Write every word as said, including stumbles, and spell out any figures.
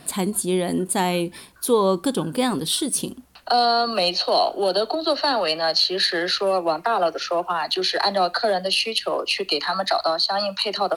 残疾人在做各种各样的事情。呃，没错，我的工作范围呢，其实说往大了的说话，就是按照客人的需求去给他们找到相应配套的